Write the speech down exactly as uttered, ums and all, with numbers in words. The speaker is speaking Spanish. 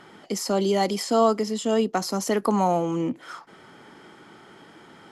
solidarizó, qué sé yo, y pasó a ser como un,